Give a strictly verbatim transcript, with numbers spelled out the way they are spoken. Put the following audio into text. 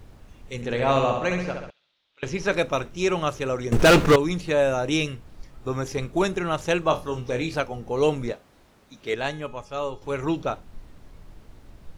Entregado a la prensa, precisa que partieron hacia la oriental provincia de Darién, donde se encuentra una selva fronteriza con Colombia y que el año pasado fue ruta